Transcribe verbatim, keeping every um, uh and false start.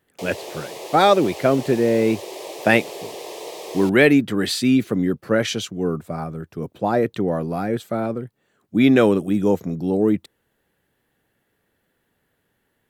Let's pray. Father, we come today thankful. We're ready to receive from your precious word, Father, to apply it to our lives, Father. We know that we go from glory to